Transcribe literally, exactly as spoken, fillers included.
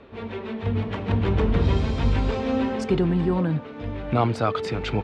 Es geht um Millionen. Namensaktie und Schmuck.